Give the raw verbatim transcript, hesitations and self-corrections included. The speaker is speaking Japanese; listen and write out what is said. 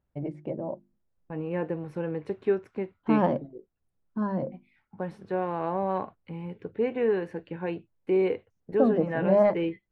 ですけど。いや、でもそれめっちゃ気をつけていはい。く。はい。えわかりました。じゃあ、えっと、ペルー先入って、徐々にそうですね。慣らしていっ